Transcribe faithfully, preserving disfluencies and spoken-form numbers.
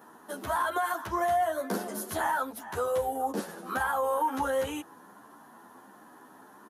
Goodbye, my friend, it's time to go my own way.